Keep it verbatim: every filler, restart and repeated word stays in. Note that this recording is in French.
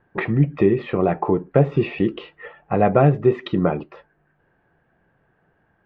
muté sur la côte pacifique à la base d'Esquimalt.